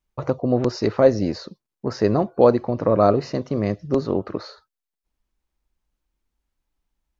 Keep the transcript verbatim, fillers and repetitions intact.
Não importa como você faz isso, você não pode controlar os sentimentos dos outros.